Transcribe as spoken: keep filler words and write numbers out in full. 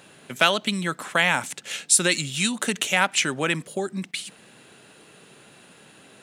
developing your craft so that you could capture what important people